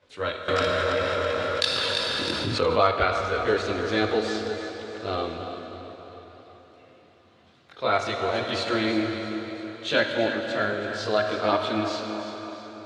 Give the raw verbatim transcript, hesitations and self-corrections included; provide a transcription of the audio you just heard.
That's right. So bypasses it. Here are some examples. Um, class equal empty string, check won't return selected options.